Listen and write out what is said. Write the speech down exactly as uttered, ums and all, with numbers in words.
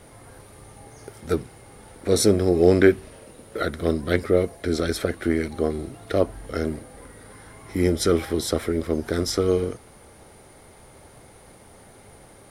the person who owned it had gone bankrupt, his ice factory had gone top, and he himself was suffering from cancer.